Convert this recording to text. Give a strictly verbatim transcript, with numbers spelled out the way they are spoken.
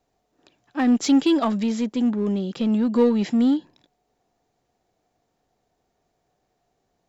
I'm thinking of visiting Brunei. Can you go with me?